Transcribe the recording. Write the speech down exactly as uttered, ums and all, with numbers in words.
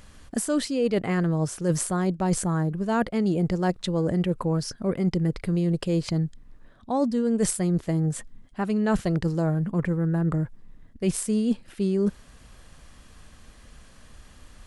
Associated animals live side by side without any intellectual intercourse or intimate communication, all doing the same things, having nothing to learn or to remember. They see, feel,